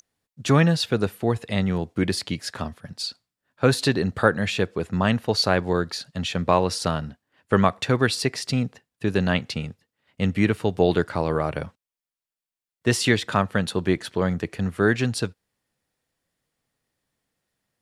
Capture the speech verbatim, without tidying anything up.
Join us for the fourth annual Buddhist Geeks Conference, hosted in partnership with Mindful Cyborgs and Shambhala Sun from October sixteenth through the nineteenth in beautiful Boulder, Colorado. This year's conference will be exploring the convergence of